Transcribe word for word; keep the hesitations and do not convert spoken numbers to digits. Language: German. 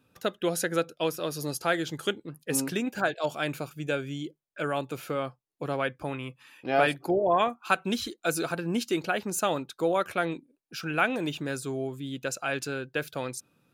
habe, du hast ja gesagt, aus, aus nostalgischen Gründen, es mhm. klingt halt auch einfach wieder wie Around the Fur oder White Pony. Ja. Weil Gore hat nicht, also hatte nicht den gleichen Sound. Gore klang schon lange nicht mehr so wie das alte Deftones.